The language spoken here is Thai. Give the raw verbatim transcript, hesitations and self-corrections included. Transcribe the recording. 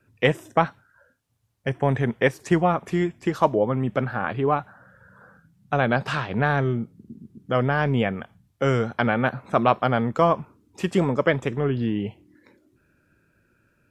S ป่ะ iPhone เท็น เอส ที่ว่าที่ที่เขาบอกว่ามันมีปัญหาที่ว่าอะไรนะถ่ายหน้าเราหน้าเนียนเอออันนั้นอะสำหรับอันนั้นก็ที่จริงมันก็เป็นเทคโนโลยี